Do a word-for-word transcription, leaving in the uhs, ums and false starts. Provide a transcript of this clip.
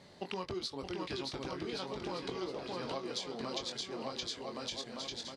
Montons un peu, parce qu'on n'a pas eu l'occasion de interviewer. Racontons un peu, on reviendra bien sûr au match, bien sûr, au match, sur un match, sur un match.